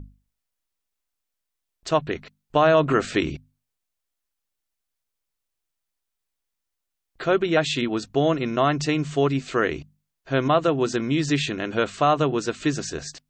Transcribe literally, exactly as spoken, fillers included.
Topic: Biography. Kobayashi was born in nineteen forty-three. Her mother was a musician and her father was a physicist.